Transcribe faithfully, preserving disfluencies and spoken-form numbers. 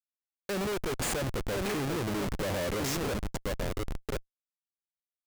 ännu ett exempel på att ingen inte har rösträtt.